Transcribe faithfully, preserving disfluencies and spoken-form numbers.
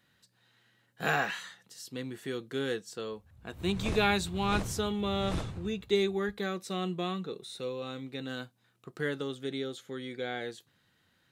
Ah, just made me feel good. So I think you guys want some uh, weekday workouts on bongos. So I'm gonna prepare those videos for you guys.